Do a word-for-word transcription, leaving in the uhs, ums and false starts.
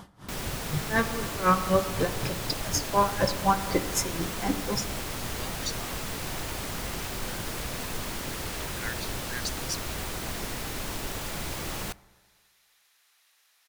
The gravel ground blackened as far as one could see, and was